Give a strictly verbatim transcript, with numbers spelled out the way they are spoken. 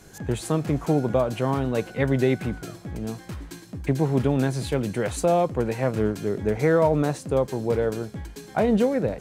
There's something cool about drawing like everyday people, you know? People who don't necessarily dress up or they have their, their, their hair all messed up or whatever. I enjoy that.